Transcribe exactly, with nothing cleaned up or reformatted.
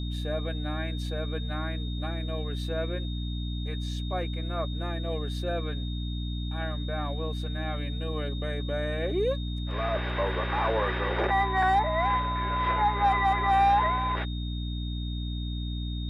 seven, nine, seven, nine, nine over seven. It's spiking up, nine over seven. Ironbound, Wilson Avenue, Newark, baby. Last about an hour ago.